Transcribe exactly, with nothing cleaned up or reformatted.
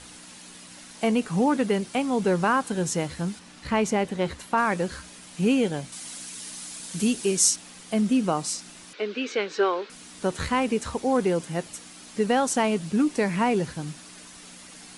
En ik hoorde den engel der wateren zeggen, gij zijt rechtvaardig, Heere. Die is, en die was, en die zijn zal, dat gij dit geoordeeld hebt, terwijl zij het bloed der heiligen